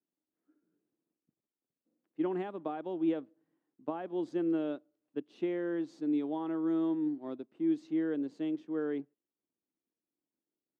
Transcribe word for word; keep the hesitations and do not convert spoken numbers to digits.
If you don't have a Bible, we have Bibles in the, the chairs in the Awana room or the pews here in the sanctuary.